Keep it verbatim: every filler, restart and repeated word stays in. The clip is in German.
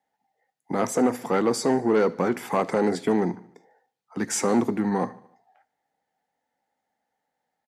Nach seiner Freilassung wurde er bald Vater eines Jungen, Alexandre Dumas.